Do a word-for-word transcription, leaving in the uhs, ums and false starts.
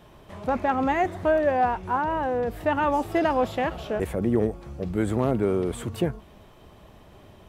va permettre à faire avancer la recherche. Les familles ont, ont besoin de soutien.